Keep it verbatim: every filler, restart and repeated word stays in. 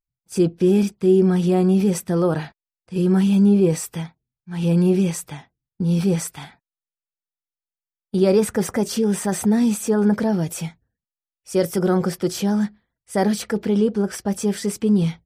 «Теперь ты моя невеста, Лора. Ты моя невеста, моя невеста, невеста». Я резко вскочила со сна и села на кровати. Сердце громко стучало, сорочка прилипла к вспотевшей спине.